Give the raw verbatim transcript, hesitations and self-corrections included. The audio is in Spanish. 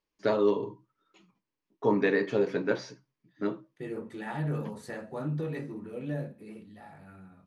Estado con derecho a defenderse, ¿no? Pero claro, o sea, ¿cuánto les duró la, eh, la